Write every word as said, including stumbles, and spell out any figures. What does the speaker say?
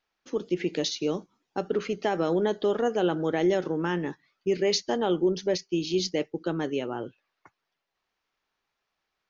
fortificació aprofitava una torre de la muralla romana i resten alguns vestigis d'època medieval.